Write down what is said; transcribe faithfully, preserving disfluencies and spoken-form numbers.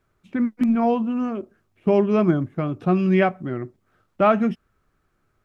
sistemin ne olduğunu sorgulamıyorum şu anda. Tanımını yapmıyorum. Daha çok